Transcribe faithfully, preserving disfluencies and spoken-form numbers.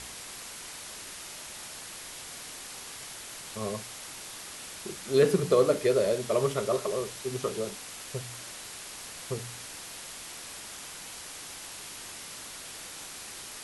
اه لسه كنت اقول لك كده، يعني طالما شغال خلاص سيبه شغال.